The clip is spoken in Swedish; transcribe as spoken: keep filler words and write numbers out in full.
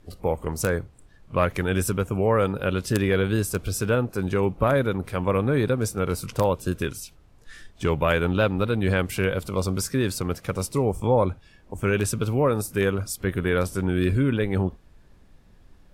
bakom sig. Varken Elizabeth Warren eller tidigare vicepresidenten Joe Biden kan vara nöjda med sina resultat hittills. Joe Biden lämnade New Hampshire efter vad som beskrivs som ett katastrofval, och för Elizabeth Warrens del spekuleras det nu i hur länge hon